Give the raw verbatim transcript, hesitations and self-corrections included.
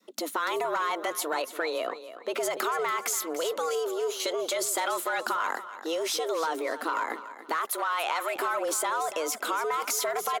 to find a ride that's right for you. Because at CarMax, we believe you shouldn't just settle for a car. You should love your car. That's why every car we sell is CarMax certified.